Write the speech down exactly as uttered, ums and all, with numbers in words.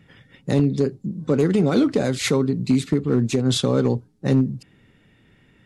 And uh, but everything I looked at showed that these people are genocidal. And